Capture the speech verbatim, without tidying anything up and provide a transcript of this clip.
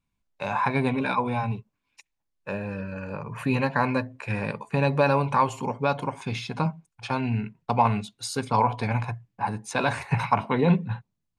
آه، حاجة جميلة أوي يعني. آه، وفي هناك عندك آه، وفي هناك بقى لو أنت عاوز تروح بقى تروح في الشتاء، عشان طبعا الصيف لو رحت هناك هت- هتتسلخ حرفيا.